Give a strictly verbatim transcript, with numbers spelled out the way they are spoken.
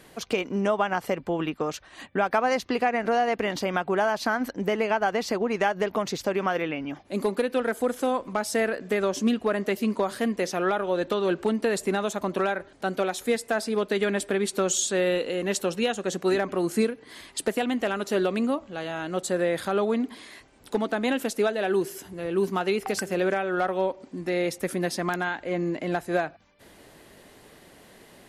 que no van a hacer públicos. Lo acaba de explicar en rueda de prensa Inmaculada Sanz, delegada de Seguridad del consistorio madrileño. En concreto, el refuerzo va a ser de dos mil cuarenta y cinco agentes a lo largo de todo el puente, destinados a controlar tanto las fiestas y botellones previstos eh, en estos días o que se pudieran producir, especialmente la noche del domingo, la noche de Halloween, como también el Festival de la Luz, de Luz Madrid, que se celebra a lo largo de este fin de semana en, en la ciudad.